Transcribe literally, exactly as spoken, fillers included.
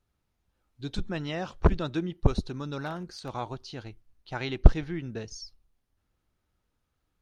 De toute manière, plus d'un demi-poste monolingue sera retiré, car il est prévu une baisse.